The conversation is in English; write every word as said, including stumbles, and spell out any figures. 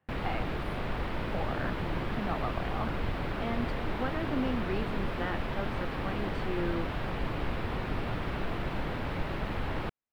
eggs for canola oil. And what are the main reasons that folks are pointing to